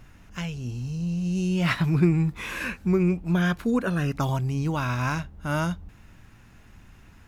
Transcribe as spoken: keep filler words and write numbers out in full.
ไอ้มึงมึงมาพูดอะไรตอนนี้วะฮะ